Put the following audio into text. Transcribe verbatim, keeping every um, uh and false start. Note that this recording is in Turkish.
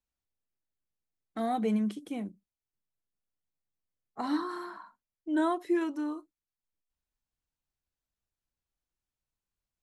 Aa, benimki kim? Aa, ne yapıyordu?